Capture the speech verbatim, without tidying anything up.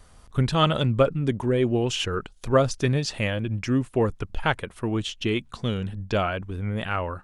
Quintana unbuttoned the gray wool shirt, thrust in his hand, and drew forth the packet for which Jake Clune had died within the hour.